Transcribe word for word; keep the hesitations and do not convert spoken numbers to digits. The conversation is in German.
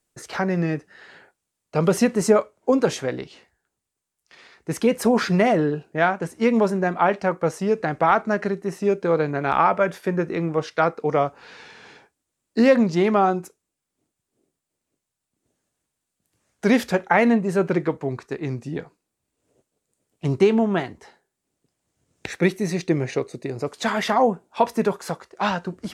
das kann ich nicht, dann passiert das ja unterschwellig. Das geht so schnell, ja, dass irgendwas in deinem Alltag passiert, dein Partner kritisiert oder in deiner Arbeit findet irgendwas statt oder irgendjemand trifft halt einen dieser Triggerpunkte in dir. In dem Moment spricht diese Stimme schon zu dir und sagt, schau, schau, hab's dir doch gesagt. Ah, du, ich,